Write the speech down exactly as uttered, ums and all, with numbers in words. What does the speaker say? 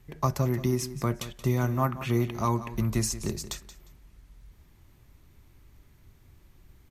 authorities, but they are not grayed out in this list.